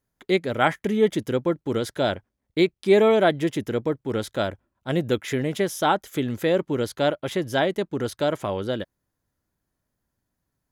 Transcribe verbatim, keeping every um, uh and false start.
एक राष्ट्रीय चित्रपट पुरस्कार, एक केरळ राज्य चित्रपट पुरस्कार आनी दक्षिणेचे सात फिल्मफेअर पुरस्कार अशे जायते पुरस्कार फावो जाल्यात.